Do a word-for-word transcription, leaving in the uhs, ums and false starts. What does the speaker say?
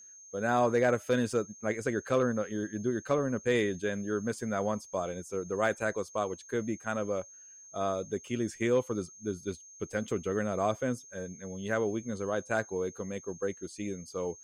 But now they got to finish a, like it's like you're coloring you're you're, you're coloring a page and you're missing that one spot, and it's the, the right tackle spot, which could be kind of a uh, the Achilles heel for this, this this potential juggernaut offense. And and when you have a weakness at right tackle, it could make or break your season. So